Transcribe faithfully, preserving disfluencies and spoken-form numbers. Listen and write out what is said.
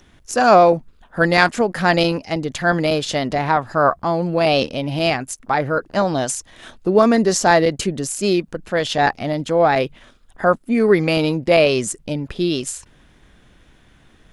So, her natural cunning and determination to have her own way enhanced by her illness, the woman decided to deceive Patricia and enjoy her few remaining days in peace.